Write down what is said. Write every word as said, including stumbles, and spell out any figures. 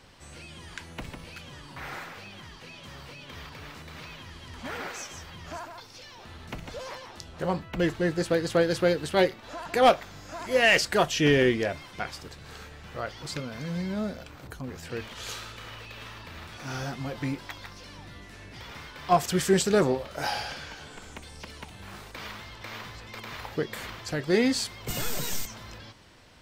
Come on, move, move this way, this way, this way, this way. Come on. Yes, got you, you bastard. Right, what's in there? Anything like that? I can't get through. Uh, that might be after we finish the level. Quick, tag these.